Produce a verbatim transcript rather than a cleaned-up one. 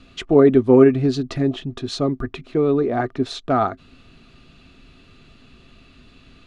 Each boy devoted his attention to some particularly active stock.